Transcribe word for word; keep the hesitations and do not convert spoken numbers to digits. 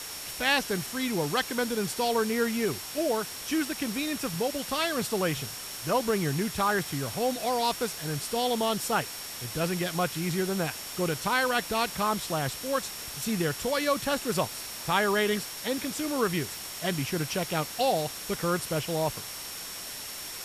Fast and free to a recommended installer near you, or choose the convenience of mobile tire installation. They'll bring your new tires to your home or office and install them on site. It doesn't get much easier than that. Go to Tire Rack dot com slash sports to see their Toyo test results, tire ratings, and consumer reviews. And be sure to check out all the current special offers.